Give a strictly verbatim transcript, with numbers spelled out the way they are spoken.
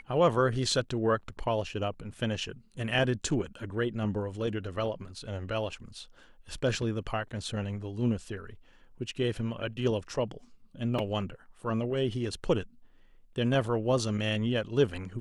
However, he set to work to polish it up and finish it, and added to it a great number of later developments and embellishments, especially the part concerning the lunar theory, which gave him a deal of trouble, and no wonder, for in the way he has put it, there never was a man yet living who